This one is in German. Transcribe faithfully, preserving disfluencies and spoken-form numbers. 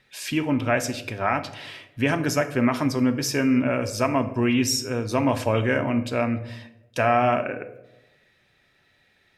vierunddreißig Grad. Wir haben gesagt, wir machen so eine bisschen äh, Summer Breeze, äh, Sommerfolge und ähm, da